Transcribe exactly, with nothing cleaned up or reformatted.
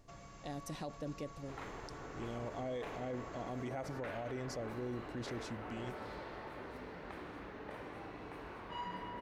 uh, to help them get through. You know, I, I, on behalf of our audience, I really appreciate you being